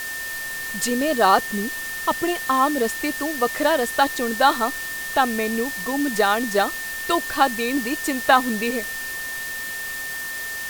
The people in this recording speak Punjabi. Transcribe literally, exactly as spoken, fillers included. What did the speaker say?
ਜੇ ਮੈਂ ਰਾਤ ਨੂੰ ਆਪਣੇ ਆਮ ਰਸਤੇ ਤੋਂ ਵੱਖਰਾ ਰਸਤਾ ਚੁਣਦਾ ਹਾਂ ਤਾਂ ਮੈਨੂੰ ਗੁੰਮ ਜਾਣ ਜਾਂ ਧੋਖਾ ਦੇਣ ਦੀ ਚਿੰਤਾ ਹੁੰਦੀ ਹੈ।